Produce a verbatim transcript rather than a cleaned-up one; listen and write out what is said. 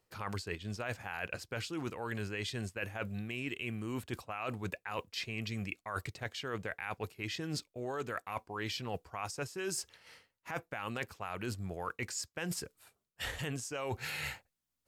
conversations I've had, especially with organizations that have made a move to cloud without changing the architecture of their applications or their operational processes, have found that cloud is more expensive. And so